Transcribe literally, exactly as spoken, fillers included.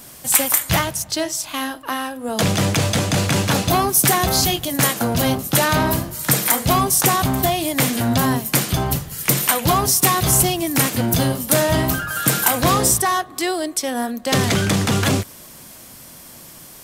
I said that's just how I roll. I won't stop shaking like a wet dog. I won't stop playing in the mud. I won't stop singing like a bluebird. I won't stop doing till I'm done. I'm